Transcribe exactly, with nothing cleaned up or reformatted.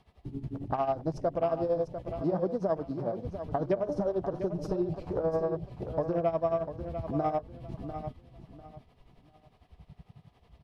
A dneska právě je hodně závodních her, ale devadesát devět procent se jich odehrává na, na